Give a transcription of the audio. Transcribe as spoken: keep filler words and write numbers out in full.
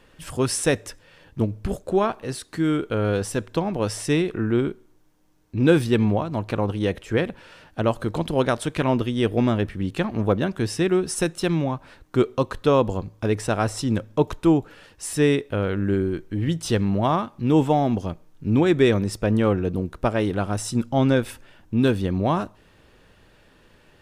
chiffre sept. Donc pourquoi est-ce que euh, septembre, c'est le neuvième mois dans le calendrier actuel, alors que quand on regarde ce calendrier romain républicain, on voit bien que c'est le septième mois, que octobre, avec sa racine octo, c'est euh, le huitième mois, novembre, nueve en espagnol, donc pareil, la racine en neuf, neuvième mois.